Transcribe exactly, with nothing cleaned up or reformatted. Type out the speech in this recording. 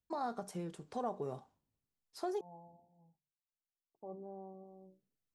드라마가 제일 좋더라고요. 선생님, 어, 저는